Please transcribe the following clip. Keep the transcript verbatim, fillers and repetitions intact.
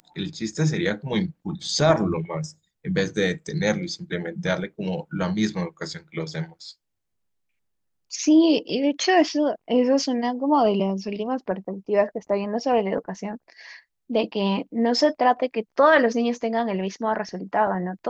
El chiste sería como impulsarlo más, en vez de detenerlo y simplemente darle como la misma educación que los demás. Sí, y de hecho eso, eso es una como de las últimas perspectivas que está viendo sobre la educación, de que no se trate que todos los niños tengan el mismo resultado, ¿no?